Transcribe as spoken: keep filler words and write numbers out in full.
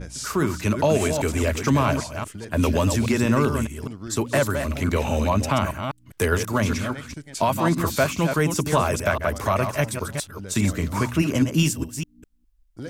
Crew can always go the extra mile, and the ones who get in early so everyone can go home on time. There's Grainger, offering professional-grade supplies backed by product experts so you can quickly and easily